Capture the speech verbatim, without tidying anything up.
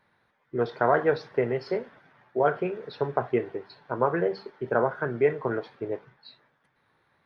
Los caballos Tennessee Walking son pacientes, amables y trabajan bien con los jinetes.